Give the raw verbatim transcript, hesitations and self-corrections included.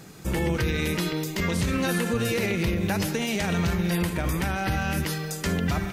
Ore, o singa zuguriye, ndaste yalaman kama.